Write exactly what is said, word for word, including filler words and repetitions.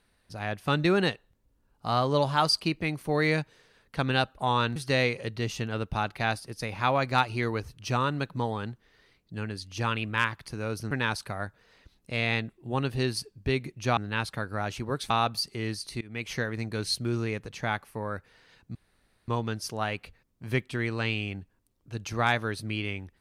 I had fun doing it. A little housekeeping for you. Coming up on Tuesday edition of the podcast, it's a How I Got Here with John McMullen, known as Johnny Mac to those in NASCAR. And one of his big jobs in the NASCAR garage, he works for jobs, is to make sure everything goes smoothly at the track for moments like victory lane, the drivers meeting,